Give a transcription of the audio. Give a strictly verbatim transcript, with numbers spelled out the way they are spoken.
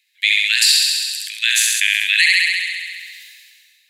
Be less, less athletic.